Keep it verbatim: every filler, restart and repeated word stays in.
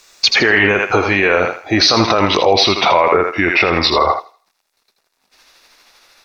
period at Pavia, he sometimes also taught at Piacenza.